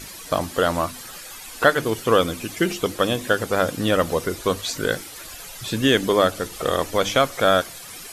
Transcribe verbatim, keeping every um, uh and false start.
там прямо, как это устроено чуть-чуть, чтобы понять, как это не работает в том числе. То есть идея была как площадка